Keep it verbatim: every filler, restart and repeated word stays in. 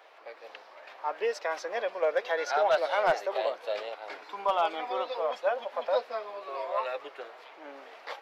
Bez kondisioner bularda koreyskiy mahsulot hammasida bor. Tumbalarni ko'rib turasizlar, bu qator. Mana butun.